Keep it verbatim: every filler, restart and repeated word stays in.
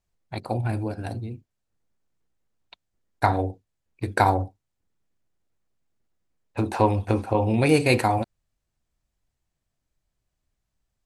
Hai cấu hai quên là gì? Cầu. Cái cầu. Thường thường thường thường mấy cái cây cầu